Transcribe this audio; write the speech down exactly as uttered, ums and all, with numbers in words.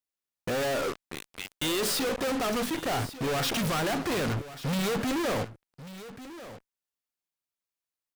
É, esse eu tentava ficar. Eu acho que vale a pena. Minha opinião.